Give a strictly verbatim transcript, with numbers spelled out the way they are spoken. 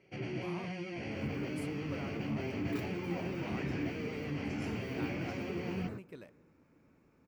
நினைக்கல.